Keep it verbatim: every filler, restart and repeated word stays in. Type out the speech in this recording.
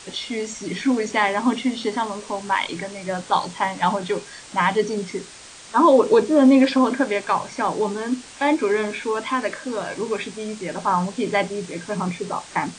去洗漱一下，然后去学校门口买一个那个早餐，然后就拿着进去。然后我我记得那个时候特别搞笑，我们班主任说他的课如果是第一节的话，我们可以在第一节课上吃早餐，